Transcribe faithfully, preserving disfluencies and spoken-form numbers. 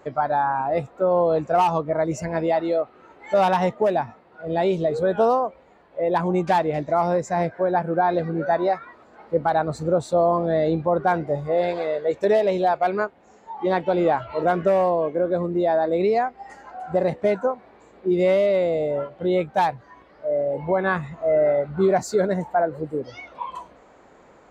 Para esto, el trabajo que realizan a diario todas las escuelas en la isla y sobre todo eh, las unitarias, el trabajo de esas escuelas rurales unitarias que para nosotros son eh, importantes en eh, la historia de la isla de La Palma y en la actualidad. Por tanto, creo que es un día de alegría, de respeto y de proyectar eh, buenas eh, vibraciones para el futuro.